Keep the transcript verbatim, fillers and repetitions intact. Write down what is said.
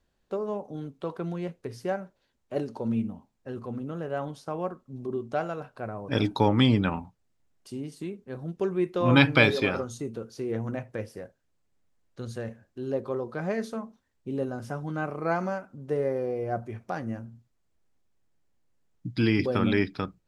todo un toque muy especial, el comino. El comino le da un sabor brutal a las El caraotas. comino, Sí, sí, es un polvito una medio especia. marroncito, sí, es una especia. Entonces, le colocas eso y le lanzas una rama de apio España. Listo, Bueno, listo.